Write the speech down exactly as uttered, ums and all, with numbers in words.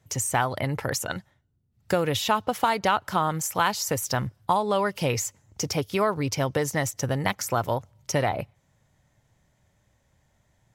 to sell in person. Go to shopify.com slash system, all lowercase, to take your retail business to the next level today.